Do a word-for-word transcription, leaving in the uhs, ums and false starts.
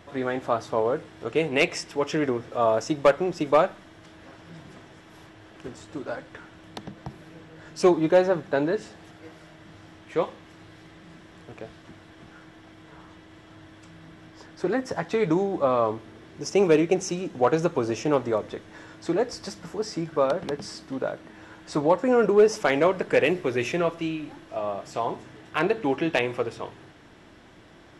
Rewind, fast forward. Okay, next, what should we do? Uh, seek button, seek bar. Let's do that. So, you guys have done this? Sure? Okay. So, let's actually do um, this thing where you can see what is the position of the object. So, let's just before seek bar, let's do that. So, what we're going to do is find out the current position of the uh, song and the total time for the song.